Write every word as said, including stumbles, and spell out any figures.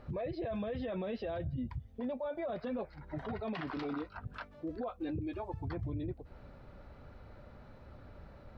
Maisha maisha maisha aje. Nilikwambia wachanga kukua kama mtu mwenye kukua na nimetoka kuvepo nini